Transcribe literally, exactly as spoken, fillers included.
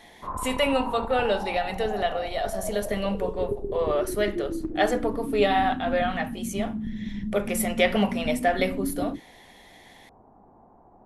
Sí tengo un poco los ligamentos de la rodilla, o sea, sí los tengo un poco o, sueltos. Hace poco fui a, a ver a una fisio porque sentía como que inestable justo